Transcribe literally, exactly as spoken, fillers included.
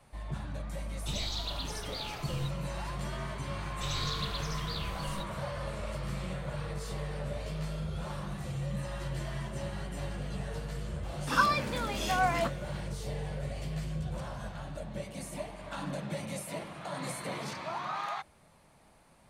I'm the biggest hit on the stage.